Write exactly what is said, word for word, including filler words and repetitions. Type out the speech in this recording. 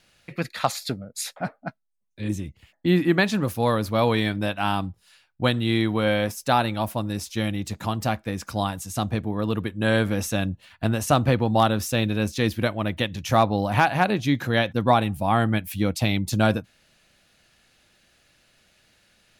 with customers. Easy. You, you mentioned before as well, William, that um, when you were starting off on this journey to contact these clients, that some people were a little bit nervous and and that some people might have seen it as, geez, we don't want to get into trouble. How, how did you create the right environment for your team to know that